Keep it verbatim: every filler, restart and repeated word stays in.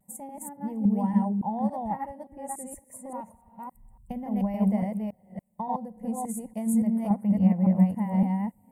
you want all the part of the pieces cropped in a way that all the pieces in the cropping area right there